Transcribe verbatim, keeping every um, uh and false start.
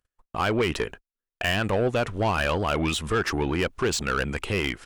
I waited, and all that while I was virtually a prisoner in the cave.